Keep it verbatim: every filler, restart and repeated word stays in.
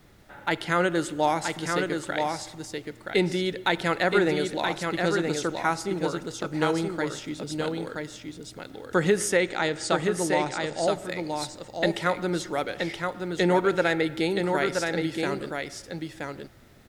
I count it as lost I for, count the it as lost for the sake of Christ. Indeed, I count everything Indeed, as lost I count because everything of the surpassing worth of, the surpassing of knowing Christ Jesus, of knowing Christ Jesus, my Lord. For his sake, I have suffered the loss I have of all things, the loss of all and count them as rubbish, and count them as in order that I may gain in order Christ that I may gain Christ and be found in.